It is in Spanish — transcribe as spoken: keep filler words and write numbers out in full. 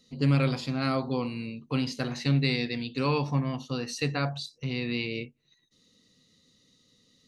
un tema relacionado con, con instalación de, de micrófonos o de setups, eh, de,